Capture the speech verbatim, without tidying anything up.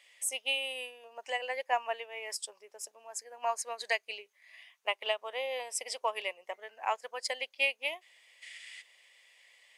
ଆସିକି ମୋତେ ଲାଗିଲା ଯେ କାମବାଲି ଭାଇ ଆସିଛନ୍ତି ତ ସେଠୁ ମୁଁ ଆସିକି ତାଙ୍କୁ ମାଉସୀ ମାଉସୀ ଡାକିଲି ଡାକିଲା ପରେ ସେ କିଛି କହିଲେନି ତାପରେ ଆଉ ଥରେ ପଚାରିଲି କିଏ କିଏ